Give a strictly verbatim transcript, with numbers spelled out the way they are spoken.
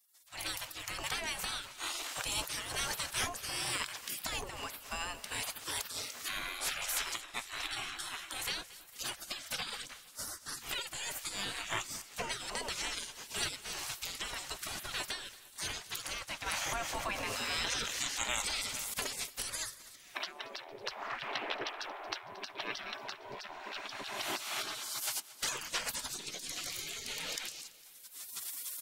우리가 결혼을 하면서 우리의 결혼하고 나서 항상 서있는 모습은 보여줄 것 같아. 그래서 근데 어느 날 우리가 또 풍선에서 되게 막 뭘 보고 있는 거예요.